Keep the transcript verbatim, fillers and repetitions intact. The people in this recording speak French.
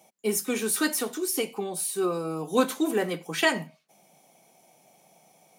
Et ce que je souhaite surtout, c'est qu'on se retrouve l'année prochaine.